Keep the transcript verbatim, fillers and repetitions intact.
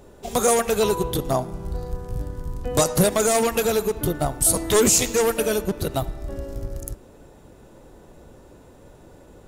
గా ఉండగలుగుతున్నాం, భద్రముగా ఉండగలుగుతున్నాం, సంతోషంగా ఉండగలుగుతున్నాం.